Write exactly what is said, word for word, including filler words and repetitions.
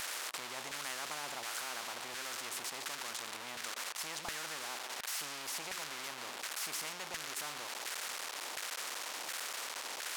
que ya tiene una edad para trabajar a partir de los dieciséis con consentimiento, si es mayor de edad, si sigue conviviendo, si se ha independizado.